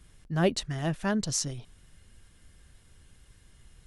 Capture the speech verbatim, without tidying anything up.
Nightmare Fantasy.